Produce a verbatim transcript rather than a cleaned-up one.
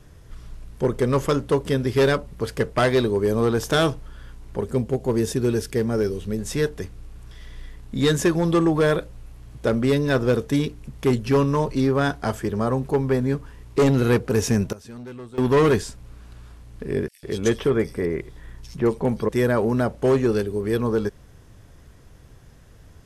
porque no faltó quien dijera pues que pague el gobierno del estado, porque un poco había sido el esquema de dos mil siete. Y en segundo lugar, también advertí que yo no iba a firmar un convenio en representación de los deudores. Eh, el hecho de que yo comprometiera un apoyo del gobierno del estado